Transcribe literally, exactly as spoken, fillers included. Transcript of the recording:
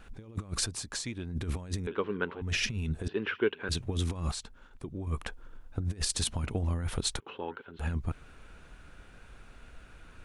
The oligarchs had succeeded in devising a governmental machine as intricate as it was vast, that worked, and this despite all our efforts to clog and hamper.